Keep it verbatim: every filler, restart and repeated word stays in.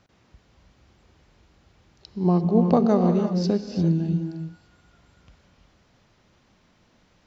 могу поговорить с афиной